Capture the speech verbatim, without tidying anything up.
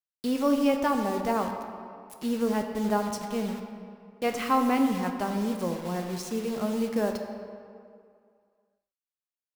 Evil he had done, no doubt. Evil had been done to him. Yet how many have done evil while receiving only good?